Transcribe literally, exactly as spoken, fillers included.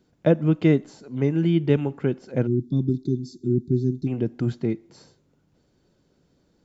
advocates, mainly Democrats and Republicans representing the two states.